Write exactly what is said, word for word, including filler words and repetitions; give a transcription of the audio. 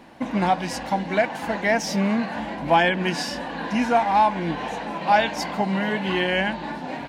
Hatte ich es komplett vergessen, weil mich dieser Abend als Komödie